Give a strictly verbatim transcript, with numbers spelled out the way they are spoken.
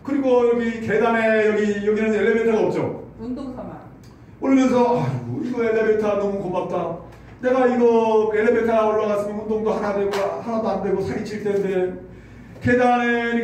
그리고 여기 계단에 여기 여기는 엘리베이터가 없죠. 운동삼아. 올면서 아이고 이거 엘리베이터 너무 고맙다. 내가 이거 엘리베이터 올라갔으면 운동도 하나 되고 하나도 안 되고 살이 찔 텐데 계단에